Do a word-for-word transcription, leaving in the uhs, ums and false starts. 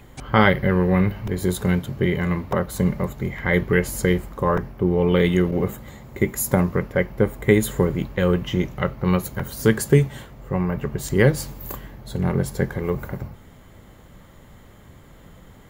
Hi everyone, this is going to be an unboxing of the Hybris Safeguard dual layer with kickstand protective case for the L G Optimus F sixty from Metro P C S. So now let's take a look at them.